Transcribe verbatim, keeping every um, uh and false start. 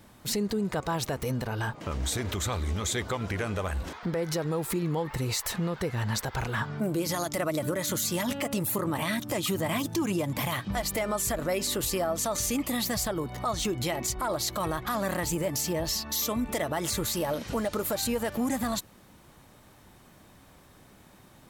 Sento incapaç d'atendre-la. Em sento sol i no sé com tirar endavant. Veig el meu fill molt trist. No té ganes de parlar. Ves a la treballadora social que t'informarà, t'ajudarà i t'orientarà. Estem als serveis socials, als centres de salut, als jutjats, a l'escola, a les residències. Som Treball Social, una professió de cura de les...